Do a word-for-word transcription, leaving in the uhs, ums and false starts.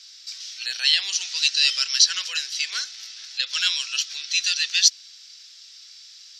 Le rallamos un poquito de parmesano por encima, le ponemos los puntitos de pesto